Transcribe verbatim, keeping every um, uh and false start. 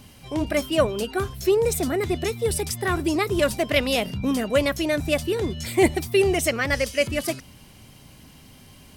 Un precio único, fin de semana de precios extraordinarios de Premier. Una buena financiación, fin de semana de precios extraordinarios.